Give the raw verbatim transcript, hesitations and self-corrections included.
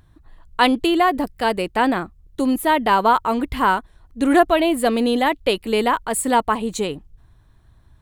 अंटीला धक्का देताना तुमचा डावा अंगठा दृढपणे जमिनीला टेकलेला असला पाहिजे.